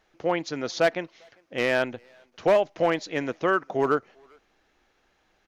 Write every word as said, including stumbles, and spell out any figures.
points in the second and twelve points in the third quarter.